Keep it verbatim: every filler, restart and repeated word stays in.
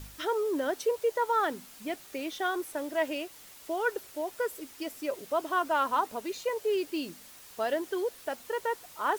अहं न चिन्तितवान् यत् तेषां सङ्ग्रहे फोर्ड् फोकस् इत्यस्य उपभागाः भविष्यन्ति इति, परन्तु तत्र तत् आसीत्।